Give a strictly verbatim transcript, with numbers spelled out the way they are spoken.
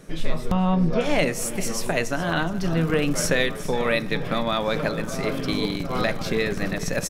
Um, yes, this is Faizan. I'm delivering cert for and diploma work health and safety lectures and assessments.